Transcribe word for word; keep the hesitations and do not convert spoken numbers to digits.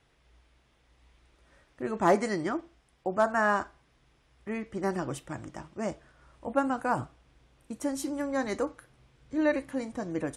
그리고 바이든은요, 오바마를 비난하고 싶어 합니다. 왜? 오바마가 이천십육 년에도 힐러리 클린턴 밀어줬